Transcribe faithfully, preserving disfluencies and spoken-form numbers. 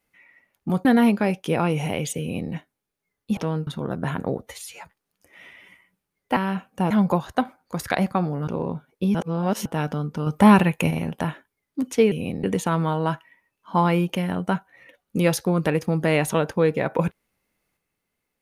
Mutta näihin kaikkiin aiheisiin tuon sulle vähän uutisia. Tää, tää on kohta, koska eka mulla tuntuu ilos, tää tuntuu tärkeältä, mutta silti samalla haikealta. Jos kuuntelit mun P S, olet huikea pohdi.